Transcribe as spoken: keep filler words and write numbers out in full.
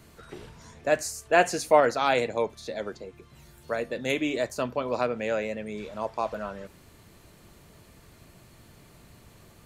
That's that's as far as I had hoped to ever take it, right? That maybe at some point we'll have a melee enemy and I'll pop in on him.